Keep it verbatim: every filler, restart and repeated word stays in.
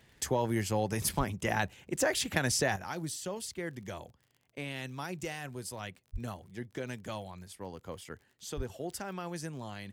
twelve years old. It's my dad. It's actually kind of sad. I was so scared to go. And my dad was like, no, you're going to go on this roller coaster. So the whole time I was in line,